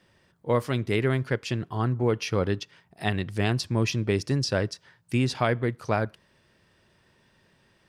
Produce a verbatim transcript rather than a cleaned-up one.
Offering data encryption, onboard shortage, and advanced motion-based insights, these hybrid cloud